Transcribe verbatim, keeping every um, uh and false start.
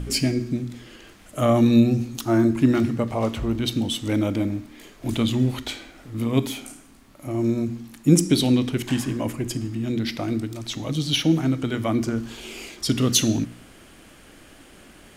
Patienten ähm, einen primären Hyperparathyroidismus, wenn er denn untersucht wird. Ähm, insbesondere trifft dies eben auf rezidivierende Steinbildner zu. Also es ist schon eine relevante Situation.